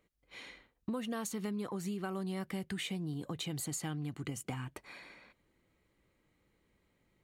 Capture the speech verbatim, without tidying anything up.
Možná se ve mně ozývalo nějaké tušení, o čem se Selmě bude zdát.